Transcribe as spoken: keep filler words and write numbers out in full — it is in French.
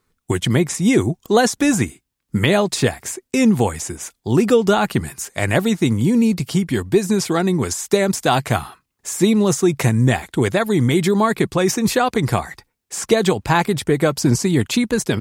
which makes you less busy. Mail checks, invoices, legal documents, and everything you need to keep your business running with Stamps dot com. Seamlessly connect with every major marketplace and shopping cart. Schedule package pickups and see your cheapest and